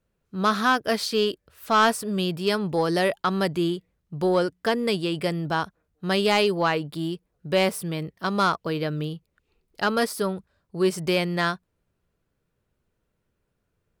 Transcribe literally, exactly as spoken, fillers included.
ꯃꯍꯥꯛ ꯑꯁꯤ fast medium bowler ꯑꯃꯗꯤ ꯕꯣꯜ ꯀꯟꯅ ꯌꯩꯒꯟꯕ ꯃꯌꯥꯏꯋꯥꯏꯒꯤ ꯕꯦꯠꯁꯃꯦꯟ ꯑꯃ ꯑꯣꯏꯔꯝꯃꯤ, ꯑꯃꯁꯨꯡ ꯋꯤꯁꯗꯦꯟꯅ